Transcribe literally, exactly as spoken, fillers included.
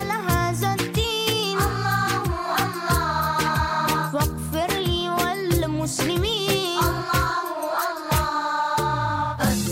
هذا الدين. الله الله واغفر لي وللمسلمين.